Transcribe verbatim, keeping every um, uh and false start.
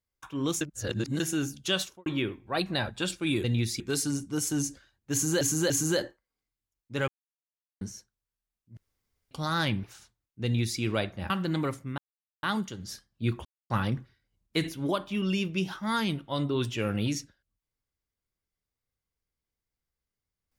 to listen to this. This is just for you right now, just for you. And you see, this is this is this is it. This is it. This is it. There are climb than you see right now. Not the number of mountains you climb. It's what you leave behind on those journeys.